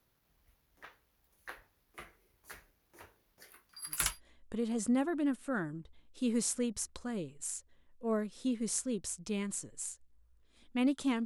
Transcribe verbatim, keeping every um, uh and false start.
But it has never been affirmed, he who sleeps plays, or he who sleeps dances. Many camp